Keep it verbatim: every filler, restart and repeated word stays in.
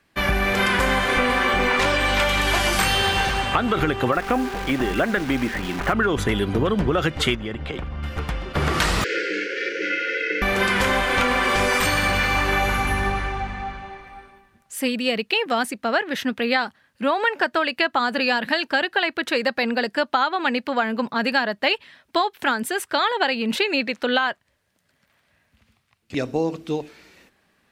அன்பர்களுக்கு வணக்கம். இது லண்டன் பிபிசியின் தமிழோசையிலிருந்து வரும் உலகச் செய்தி அறிக்கை. செய்தி அறிக்கை வாசிப்பவர் விஷ்ணுபிரியா. ரோமன் கத்தோலிக்க பாதிரியார்கள் கருக்கலைப்பு செய்த பெண்களுக்கு பாவ மன்னிப்பு வழங்கும் அதிகாரத்தை போப் பிரான்சிஸ் காலவரையின்றி நீட்டித்துள்ளார்.